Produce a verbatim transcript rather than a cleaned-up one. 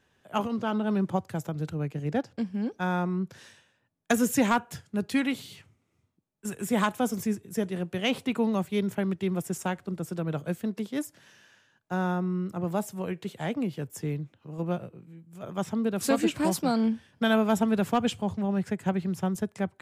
Auch unter anderem im Podcast haben sie darüber geredet. Mhm. Ähm, also sie hat natürlich, sie hat was und sie, sie hat ihre Berechtigung auf jeden Fall mit dem, was sie sagt und dass sie damit auch öffentlich ist. Ähm, aber was wollte ich eigentlich erzählen? Worüber, was haben wir davor Sophie besprochen? Passmann. Nein, aber was haben wir davor besprochen? Warum ich gesagt habe, ich im Sunset Club